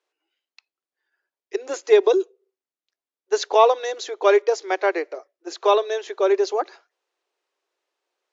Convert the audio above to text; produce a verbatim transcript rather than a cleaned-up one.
In this table, this column names we call it as metadata. This column names we call it as what?